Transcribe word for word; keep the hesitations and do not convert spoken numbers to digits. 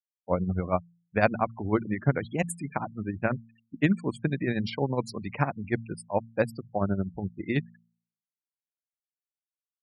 Freunde und Hörer, werden abgeholt und ihr könnt euch jetzt die Karten sichern. Die Infos findet ihr in den Shownotes und die Karten gibt es auf bestefreundinnen punkt de.